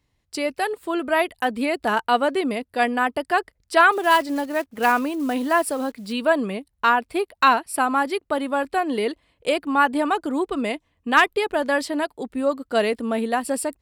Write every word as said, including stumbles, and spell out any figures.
चेतन Fulbright अध्येता अवधिमे कर्नाटकक चामराजनगरक ग्रामीण महिलासभक जीवनमे आर्थिक आ सामाजिक परिवर्तन लेल एक माध्यमक रूपमे नाट्य प्रदर्शनक उपयोग करैत महिला सशक्तिकरण